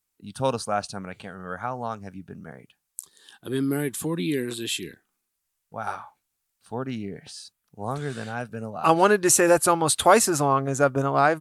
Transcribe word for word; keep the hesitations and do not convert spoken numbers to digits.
you told us last time, and I can't remember, how long have you been married? I've been married forty years this year. Wow. forty years. Longer than I've been alive. I wanted to say that's almost twice as long as I've been alive,